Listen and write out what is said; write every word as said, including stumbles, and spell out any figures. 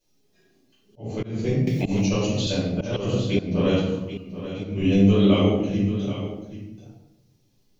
Ofrece muchos senderos pintorescos, incluyendo el lago Cripta.